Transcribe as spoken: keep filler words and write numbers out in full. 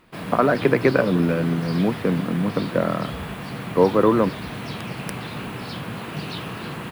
اه لا كده كده ال- ال- الموسم الموسم ك كاوفرول